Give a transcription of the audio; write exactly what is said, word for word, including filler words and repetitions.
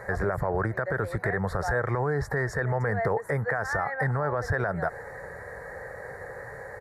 Es la favorita, pero si queremos hacerlo, este es el momento, en casa, en Nueva Zelanda.